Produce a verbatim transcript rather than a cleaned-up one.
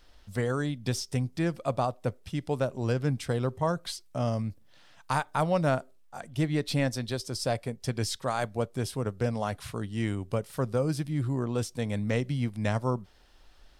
very distinctive about the people that live in trailer parks. Um, I, I want to give you a chance in just a second to describe what this would have been like for you. But for those of you who are listening and maybe you've never